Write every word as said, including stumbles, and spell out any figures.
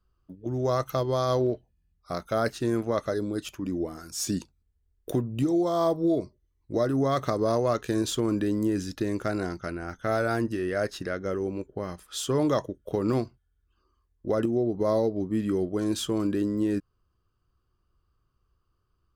waggulu w'akabaawo aka kyenvu akalimu ekituli wansi. Ku ddyo waabwo waliwo akabaawo ak'ensonda ennya ezitenkanankana aka langi eya kiragala omukwafu, so nga ku kkono waliwo obubaawo bubiri obw'ensonda ennya